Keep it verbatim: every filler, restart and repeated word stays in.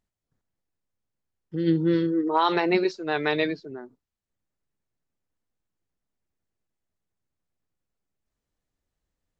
हम्म हम्म हम्म, हाँ मैंने भी सुना है, मैंने भी सुना है।